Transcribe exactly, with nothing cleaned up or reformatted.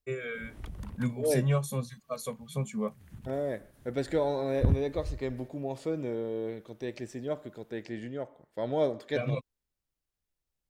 Et, euh, le groupe Ouais, senior sans être à cent pour cent, tu vois. ouais, ouais. Ouais, parce qu'on on est, on est d'accord que c'est quand même beaucoup moins fun euh, quand t'es avec les seniors que quand t'es avec les juniors, quoi. Enfin, moi, en tout cas, de mon- Clairement.